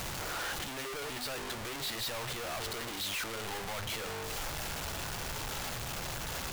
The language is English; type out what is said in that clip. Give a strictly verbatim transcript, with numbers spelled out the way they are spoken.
He later decided to base himself here after his children were born here.